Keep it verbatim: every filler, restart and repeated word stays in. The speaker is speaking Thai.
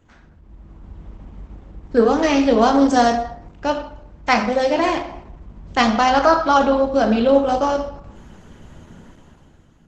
หรือว่าไงหรือว่ามึงจะก็แต่งไปเลยก็ได้แต่งไปแล้วก็รอดูเผื่อมีลูกแล้วก็